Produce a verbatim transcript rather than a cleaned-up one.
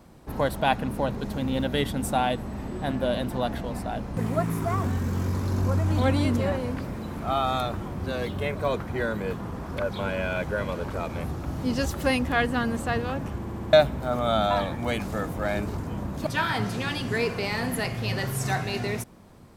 Of course, back and forth between the innovation side and the intellectual side. What's that? What are, we what doing are you doing? Uh, the game called Pyramid that my uh, grandmother taught me. You just playing cards on the sidewalk? Yeah, I'm uh, waiting for a friend. John, do you know any great bands that can't that start made their